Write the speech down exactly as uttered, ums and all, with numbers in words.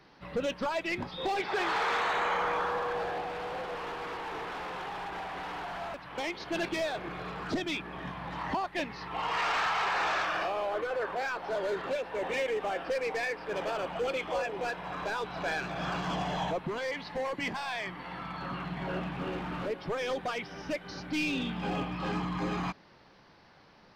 To the driving, slicing! It's Bankston again. Timmy, Hawkins. Oh, another pass that was just a beauty by Timmy Bankston, about a twenty-five foot bounce pass. The Braves four behind. They trail by sixteen.